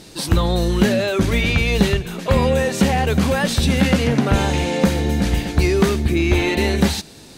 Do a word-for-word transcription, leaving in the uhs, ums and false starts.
Lonely reeling, always had a question in my head. You appeared in the